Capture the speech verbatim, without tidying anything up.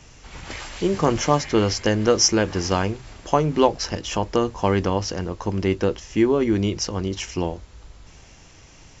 in contrast to the standard slab design, point blocks had shorter corridors and accommodated fewer units on each floor.